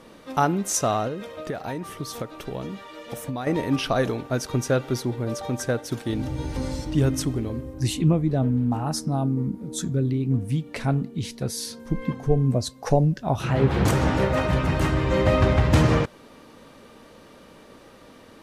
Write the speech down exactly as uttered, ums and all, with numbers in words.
Anzahl der Einflussfaktoren auf meine Entscheidung, als Konzertbesucher ins Konzert zu gehen, die hat zugenommen. Sich immer wieder Maßnahmen zu überlegen, wie kann ich das Publikum, was kommt, auch halten.